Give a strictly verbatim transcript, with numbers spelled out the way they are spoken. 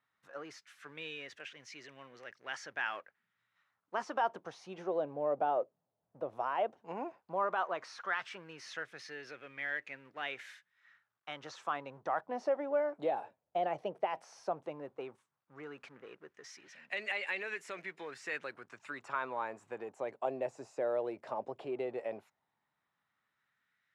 at least for me, especially in season one, was like less about less about the procedural and more about the vibe. Mm-hmm. More about like scratching these surfaces of American life and just finding darkness everywhere. Yeah. And I think that's something that they've really conveyed with this season. And I, I know that some people have said, like, with the three timelines, that it's, like, unnecessarily complicated and